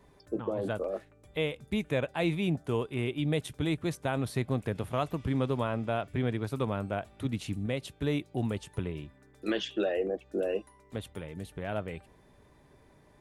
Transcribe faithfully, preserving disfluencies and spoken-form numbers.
No, esatto. E Peter, hai vinto eh, i match play quest'anno, sei contento? Fra l'altro, prima domanda, prima di questa domanda, tu dici match play o match play? Match play, match play. Match play, match play, alla vecchia.